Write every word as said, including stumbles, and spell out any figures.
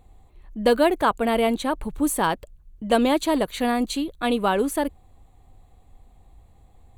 दगड कापणाऱ्यांच्या फुफ्फुसात दम्याच्या लक्षणांची आणि वाळूसारख्या